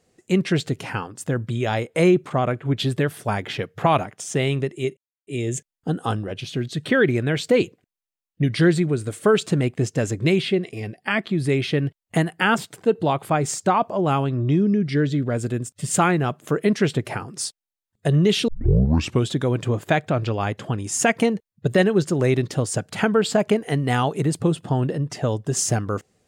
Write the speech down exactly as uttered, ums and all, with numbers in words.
interest accounts, their B I A product, which is their flagship product, saying that it is an unregistered security in their state. New Jersey was the first to make this designation and accusation and asked that BlockFi stop allowing new New Jersey residents to sign up for interest accounts. Initially, it was supposed to go into effect on July twenty-second, but then it was delayed until September second, and now it is postponed until December.